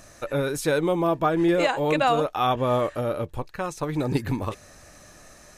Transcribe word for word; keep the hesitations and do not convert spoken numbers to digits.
Äh, ist ja immer mal bei mir, ja, und, genau. äh, aber äh, Podcast habe ich noch nie gemacht.